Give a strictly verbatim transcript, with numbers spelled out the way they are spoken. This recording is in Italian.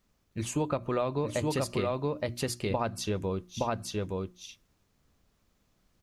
Il suo capoluogo è České Budějovice.